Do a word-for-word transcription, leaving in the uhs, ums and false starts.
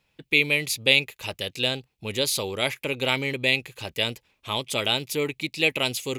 payments bank खात्यांतल्यान म्हज्या सौराष्ट्र ग्रामीण बँक खात्यांत हांव चडांत चड कितले ट्रान्स्फर